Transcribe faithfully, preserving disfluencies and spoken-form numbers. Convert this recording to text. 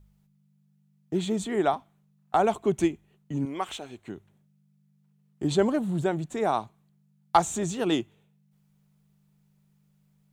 Et Jésus est là, à leur côté, il marche avec eux. Et j'aimerais vous inviter à, à saisir les,